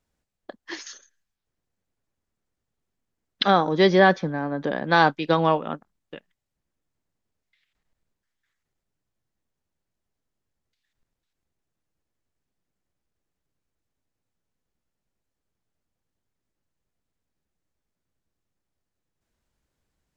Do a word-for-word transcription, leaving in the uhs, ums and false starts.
嗯，我觉得吉他挺难的，对，那比钢管舞要难。对，